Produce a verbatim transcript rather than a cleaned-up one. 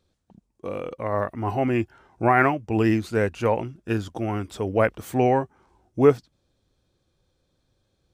uh, our my homie Rhino believes that Jolton is going to wipe the floor with